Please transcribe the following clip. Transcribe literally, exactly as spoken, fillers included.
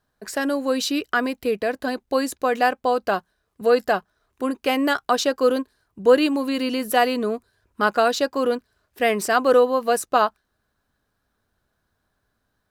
मार्क्सानू वयशी आमी थेटर थंय पयस पडल्यार पवता वयता पूण केन्ना अशें करून बरी मुवी रिलीज जाली न्हू म्हाका अशें करून फ्रेंड्सां बरोबर वसपा